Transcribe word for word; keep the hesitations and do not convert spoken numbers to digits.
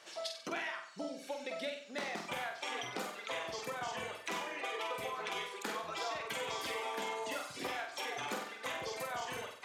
Bow! Move from the gate now. Bad shit coming out around one. It's the one, it's the other check. Yeah, bad shit coming out around one.